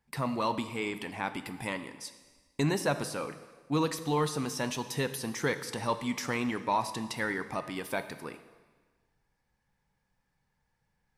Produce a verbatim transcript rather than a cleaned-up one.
become well-behaved and happy companions. In this episode, we'll explore some essential tips and tricks to help you train your Boston Terrier puppy effectively.